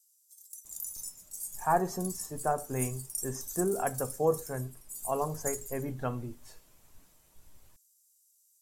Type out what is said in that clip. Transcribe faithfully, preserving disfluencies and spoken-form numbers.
Harrison's sitar playing is still at the forefront alongside heavy drum beats.